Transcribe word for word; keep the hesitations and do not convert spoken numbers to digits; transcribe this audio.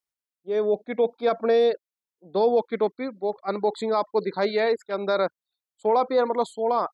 ये walkie talkie अपने दो वॉकी टॉकी अनबॉक्सिंग आपको दिखाई है। इसके अंदर सोलह पेयर मतलब सोलह